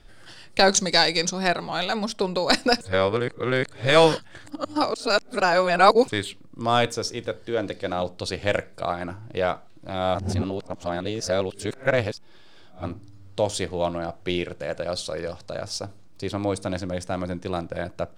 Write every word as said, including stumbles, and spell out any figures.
Käykö mikä ikin sun hermoille? Musta tuntuu, että... Hell, hell. Siis mä oon itse asiassa itse työntekijänä ollut tosi herkkä aina. Ja äh, siinä on uutta lisää ollut sykkereissä. On tosi huonoja piirteitä jossain johtajassa. Siis mä muistan esimerkiksi tämmöisen tilanteen, että